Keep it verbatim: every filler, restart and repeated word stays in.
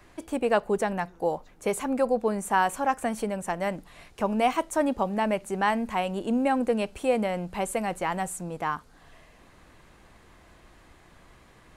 씨씨티비가 고장났고 제삼교구 본사 설악산 신흥사는 경내 하천이 범람했지만 다행히 인명 등의 피해는 발생하지 않았습니다.